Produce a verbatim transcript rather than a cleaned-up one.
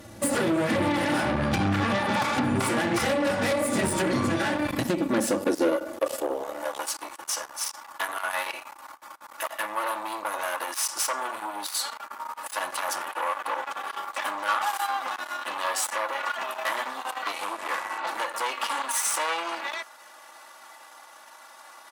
I think of myself as a, a fool in the Elizabethan sense, and I, and what I mean by that is someone who's phantasmagorical enough in their aesthetic and behavior that they can say